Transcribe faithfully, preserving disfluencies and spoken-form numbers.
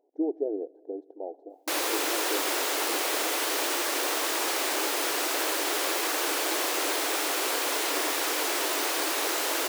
George Eliot goes to Malta.